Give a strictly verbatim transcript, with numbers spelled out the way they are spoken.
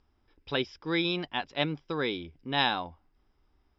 Place green at M three, now.